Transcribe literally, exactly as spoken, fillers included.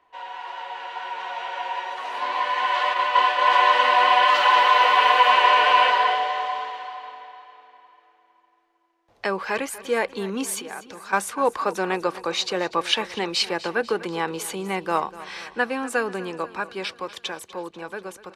Eucharystia i misja to hasło obchodzonego w Kościele Powszechnym Światowego Dnia Misyjnego. Nawiązał do niego papież podczas południowego spotkania